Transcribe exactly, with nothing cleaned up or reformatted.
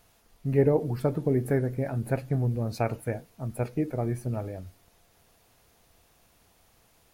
Gero gustatuko litzaidake antzerki munduan sartzea, antzerki tradizionalean.